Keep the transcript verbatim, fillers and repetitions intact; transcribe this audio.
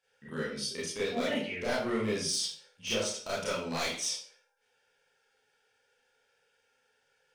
rooms. It's been well, like that room is just a delight.